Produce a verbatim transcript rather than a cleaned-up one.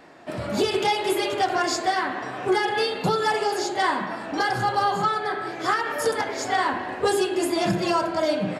Yelkan gizakda farishta, ularning qo'llari yozishda, marhaboxon har tuzatishda o'zingizni ehtiyot qiling.